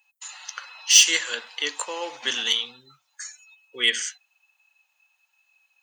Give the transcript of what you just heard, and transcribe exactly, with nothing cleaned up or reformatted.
She heard echo billowing with